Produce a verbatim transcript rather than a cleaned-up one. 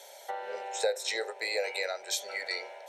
That's G over B, and again, I'm just muting